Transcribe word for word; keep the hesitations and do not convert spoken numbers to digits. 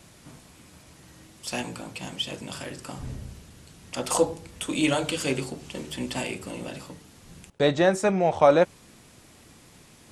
سعی میکنم که همیشه از اینا خرید کنم. حتی خب تو ایران که خیلی خوب نمیتونی تهیه کنی، ولی خب به جنس مخالف